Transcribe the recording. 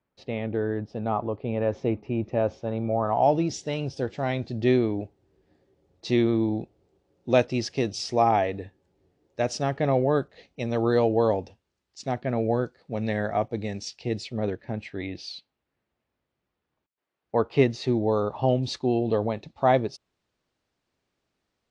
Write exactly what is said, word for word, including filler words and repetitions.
standards and not looking at S A T tests anymore, and all these things they're trying to do to let these kids slide. That's not going to work in the real world. It's not going to work when they're up against kids from other countries or kids who were homeschooled or went to private schools.